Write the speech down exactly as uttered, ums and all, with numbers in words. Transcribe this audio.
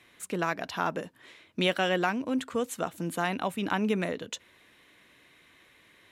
gelagert habe. Mehrere Lang- und Kurzwaffen seien auf ihn angemeldet.